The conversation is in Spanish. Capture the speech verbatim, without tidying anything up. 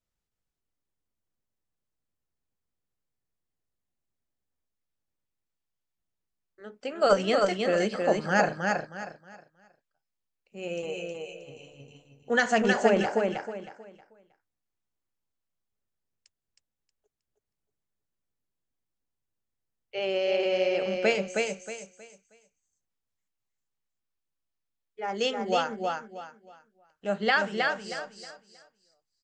No tengo dientes, pero dijo mar, mar, mar, mar. Eh, una sanguijuela. Eh, un pez, pez, pez, pez. La lengua. La lengua. Los labios. Los labios.